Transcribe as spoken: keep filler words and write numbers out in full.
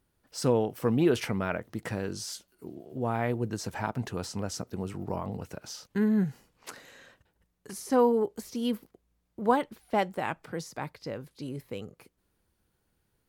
So for me, it was traumatic because why would this have happened to us unless something was wrong with us? Mm. So, Steve, what fed that perspective, do you think?